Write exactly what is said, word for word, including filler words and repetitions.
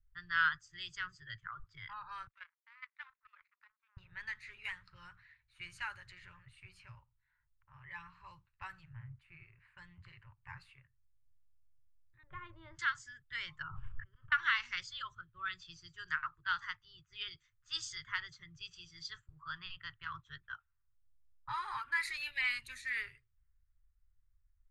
等等此类这样子的条件。哦哦，对，但是政府也是根据你们的志愿和学校的这种需求，呃，然后帮你们去分这种大学。概念上是对的，可是当然还是有很多人其实就拿不到他第一志愿，即使他的成绩其实是符合那个标准的。哦，那是因为就是